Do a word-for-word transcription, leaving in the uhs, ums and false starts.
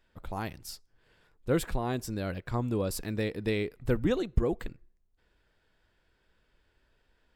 our clients. There's clients in there that come to us and they, they, they're really broken.